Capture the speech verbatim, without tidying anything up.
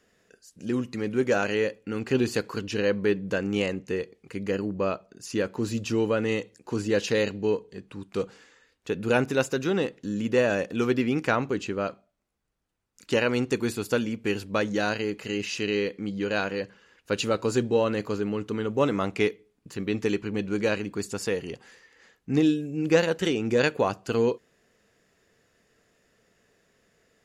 le ultime due gare non credo si accorgerebbe da niente che Garuba sia così giovane, così acerbo e tutto. Cioè, durante la stagione l'idea è, lo vedevi in campo e diceva chiaramente questo sta lì per sbagliare, crescere, migliorare. Faceva cose buone, cose molto meno buone, ma anche semplicemente le prime due gare di questa serie. Nel in gara tre, in gara quattro